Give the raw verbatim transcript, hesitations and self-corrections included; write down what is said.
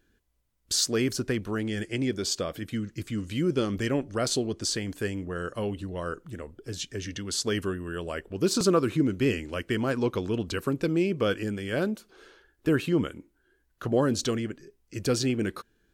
slaves that they bring in, any of this stuff, if you if you view them, they don't wrestle with the same thing where, oh, you are, you know, as as you do with slavery, where you're like, well, this is another human being. Like, they might look a little different than me, but in the end, they're human. Comorans don't even, it doesn't even occur